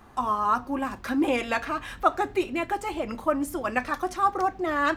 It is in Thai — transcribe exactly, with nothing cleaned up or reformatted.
อ๋อกุหลาบเขมรเหรอคะปกติเนี่ยก็จะเห็นคนสวนนะคะเขาชอบรดน้